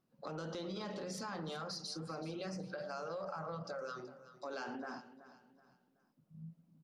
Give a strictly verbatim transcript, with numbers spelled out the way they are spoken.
Cuando tenía tres años, su familia se trasladó a Róterdam, Holanda.